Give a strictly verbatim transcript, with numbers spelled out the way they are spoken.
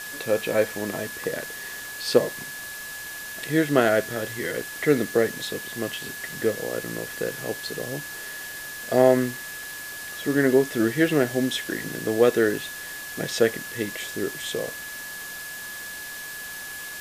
touch iPhone, iPad. So, here's my iPod here. I turned the brightness up as much as it could go. I don't know if that helps at all. Um, so we're going to go through. Here's my home screen, and the weather is my second page through. So